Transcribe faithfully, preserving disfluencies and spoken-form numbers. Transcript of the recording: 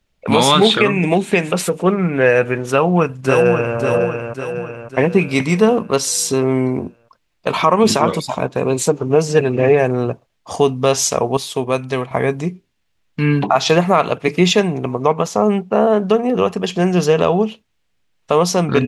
ما بص، هو ممكن الشباب. ممكن بس نكون آه، بنزود آه، الحاجات الجديدة بس. آم، الحرامي ساعات وساعات يعني لسه بننزل اللي هي ال- خد بس أو بص وبدل والحاجات دي. امم. عشان احنا على الابليكيشن لما بنقعد مثلا، انت الدنيا دلوقتي مش بننزل زي الأول. فمثلا